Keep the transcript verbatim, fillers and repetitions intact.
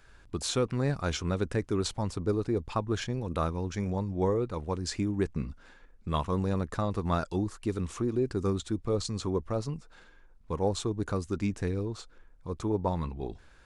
But certainly I shall never take the responsibility of publishing or divulging one word of what is here written, not only on account of my oath given freely to those two persons who were present, but also because the details are too abominable.